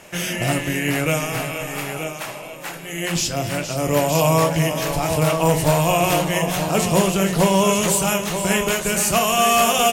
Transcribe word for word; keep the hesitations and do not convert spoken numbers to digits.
امیرانی شه عراقی فخر آفاقی از حوض کوثر می بده ساقی